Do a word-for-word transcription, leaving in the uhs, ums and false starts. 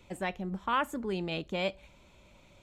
as I can possibly make it.